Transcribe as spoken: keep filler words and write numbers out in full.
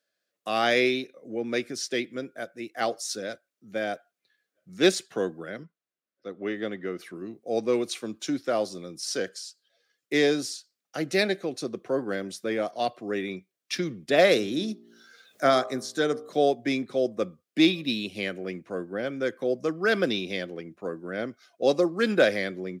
I will make a statement at the outset that this program that we're going to go through, although it's from two thousand six, is identical to the programs they are operating today. Uh, instead of called, being called the Beatty handling program, they're called the Remini handling program or the Rinda handling